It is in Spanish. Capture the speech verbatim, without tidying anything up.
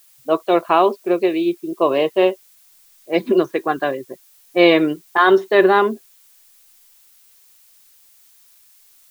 Doctor House creo que vi cinco veces, eh, no sé cuántas veces. Eh, Amsterdam,